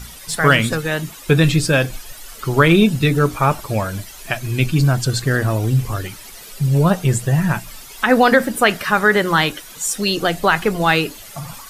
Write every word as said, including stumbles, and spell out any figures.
spring. So good. But then she said, Grave Digger popcorn at Mickey's Not So Scary Halloween Party. What is that? I wonder if it's like covered in like sweet, like black and white